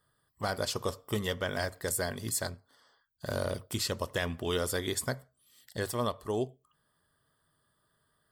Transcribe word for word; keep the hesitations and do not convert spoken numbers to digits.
váltásokat könnyebben lehet kezelni, hiszen kisebb a tempója az egésznek. Illetve van a Pro,